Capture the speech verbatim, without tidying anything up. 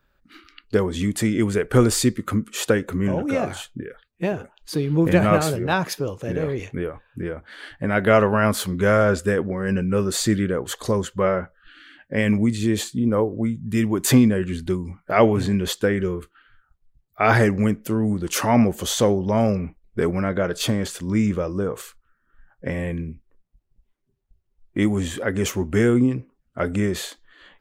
That was U T. It was at Pellissippi State Community oh, College. Yeah. yeah. Yeah. So you moved down now to Knoxville, that yeah, area. Yeah. Yeah. And I got around some guys that were in another city that was close by. And we just, you know, we did what teenagers do. I was in the state of, I had went through the trauma for so long that when I got a chance to leave, I left. And it was, I guess, rebellion. I guess